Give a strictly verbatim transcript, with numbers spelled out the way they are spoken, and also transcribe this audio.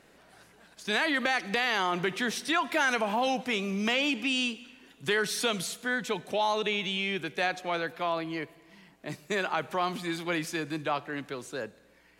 So now you're back down, but you're still kind of hoping maybe there's some spiritual quality to you that that's why they're calling you. And then I promise you, this is what he said. Then Doctor Hemphill said,